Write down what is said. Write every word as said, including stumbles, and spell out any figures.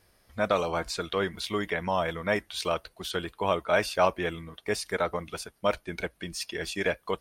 Nädalavahetusel toimus Luige maaelu näituslaad, kus olid kohal ka äsja abiellunud keskerakondlased Martin Repinski ja Siret Kotka.